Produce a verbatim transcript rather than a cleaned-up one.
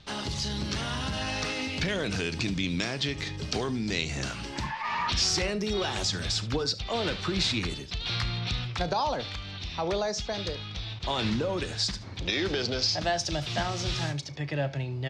Parenthood can be magic or mayhem. Sandy Lazarus was unappreciated. A dollar. How will I spend it? Unnoticed. Do your business. I've asked him a thousand times to pick it up and he never